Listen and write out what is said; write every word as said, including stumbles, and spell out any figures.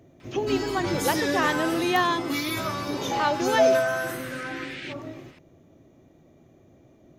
พรุ่งนี้เป็นวันหยุดราชการนะรู้หรือยังข่าวด้วย